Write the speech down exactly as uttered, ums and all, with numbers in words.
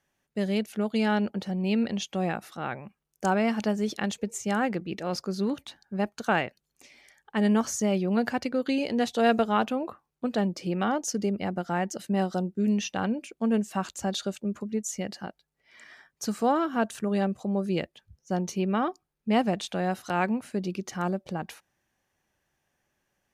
berät Florian Unternehmen in Steuerfragen. Dabei hat er sich ein Spezialgebiet ausgesucht, Web drei. Eine noch sehr junge Kategorie in der Steuerberatung und ein Thema, zu dem er bereits auf mehreren Bühnen stand und in Fachzeitschriften publiziert hat. Zuvor hat Florian promoviert. Sein Thema: Mehrwertsteuerfragen für digitale Plattformen.